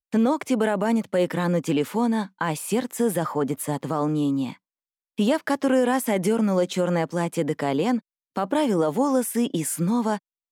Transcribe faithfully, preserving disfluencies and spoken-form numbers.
Ногти барабанят по экрану телефона, а сердце заходится от волнения. Я в который раз одернула черное платье до колен, поправила волосы и снова